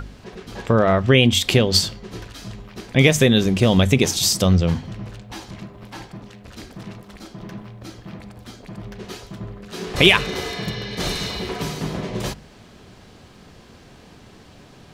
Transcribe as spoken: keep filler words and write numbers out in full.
For uh, ranged kills. I guess that doesn't kill him. I think it just stuns him. Hey-ya!